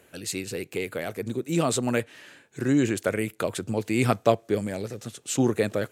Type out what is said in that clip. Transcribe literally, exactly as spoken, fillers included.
eli siis ei keikan jälkeen. Niin ihan semmoinen ryysyistä rikkaukset. Me oltiin ihan tappiomielellä tätä surkeinta ja